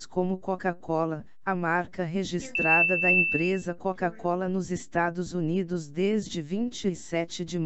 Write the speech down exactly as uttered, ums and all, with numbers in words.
como Coca-Cola, a marca registrada da empresa Coca-Cola nos Estados Unidos desde vinte e sete de